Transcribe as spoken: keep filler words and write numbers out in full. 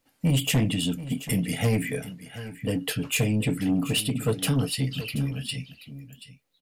These changes of be in behaviour led to a change of linguistic vitality in the community.